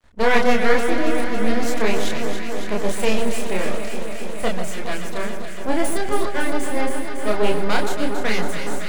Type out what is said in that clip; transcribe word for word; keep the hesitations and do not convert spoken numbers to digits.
There are diversities of administration for the same spirit, said Mister Dunster, with a simple earnestness that weighed much with Francis.